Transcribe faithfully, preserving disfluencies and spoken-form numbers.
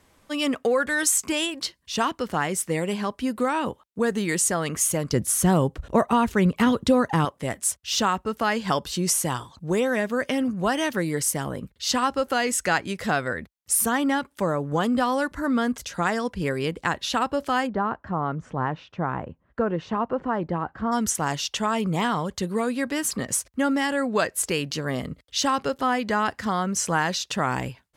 Million orders stage? Shopify's there to help you grow. Whether you're selling scented soap or offering outdoor outfits, Shopify helps you sell. Wherever and whatever you're selling, Shopify's got you covered. Sign up for a one dollar per month trial period at shopify.com slash try. Go to shopify.com slash try now to grow your business, no matter what stage you're in. Shopify.com slash try.